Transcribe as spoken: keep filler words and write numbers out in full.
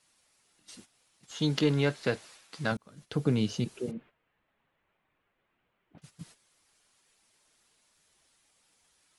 し真剣にやってたやつってなんか、特に真剣に。